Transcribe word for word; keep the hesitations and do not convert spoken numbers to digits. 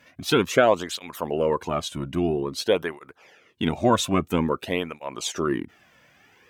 instead of challenging someone from a lower class to a duel, instead they would, you know, horsewhip them or cane them on the street.